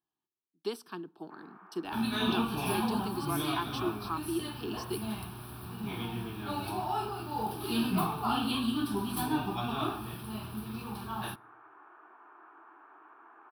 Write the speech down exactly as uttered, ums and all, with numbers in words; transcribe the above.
this kind of porn to that. No, because I do think there's a lot of actual copy and paste that.